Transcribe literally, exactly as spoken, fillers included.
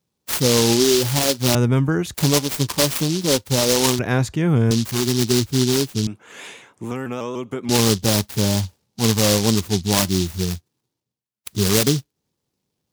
So we have uh, the members come up with some questions that uh, they wanted to ask you, and so we're going to go through this and learn a little bit more about uh, one of our wonderful bloggers here. You ready?